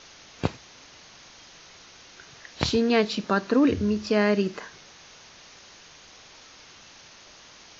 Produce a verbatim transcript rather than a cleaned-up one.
Щенячий патруль. Метеорит.